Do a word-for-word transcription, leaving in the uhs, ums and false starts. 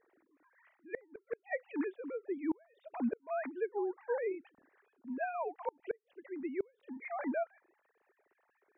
Then the protectionism of the U S undermined liberal trade. Now conflicts between the U S and China.